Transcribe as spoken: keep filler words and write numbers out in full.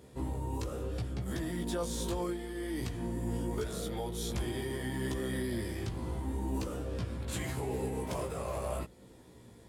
Víťaz stojí bezmocný, ticho padá.